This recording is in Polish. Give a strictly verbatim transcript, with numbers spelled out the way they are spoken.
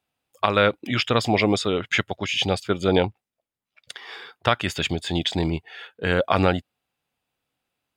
ale już teraz możemy sobie się pokusić na stwierdzenie, tak, jesteśmy cynicznymi analitycznie